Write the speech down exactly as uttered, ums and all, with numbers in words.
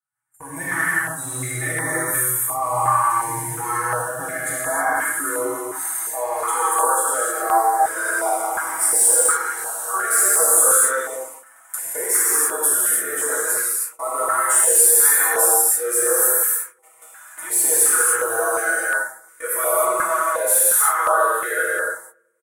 For me, the negative um, were connected back through uh, to the first breakdown and then uh, the circuit. Pretty simple circuit. Basically, the two conditions under which this fails is if you see a circuit around there. If I unlock this power right here,